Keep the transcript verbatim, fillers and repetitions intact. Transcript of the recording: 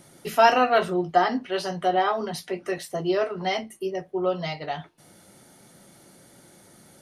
La botifarra resultant presentarà un aspecte exterior net i de color negre.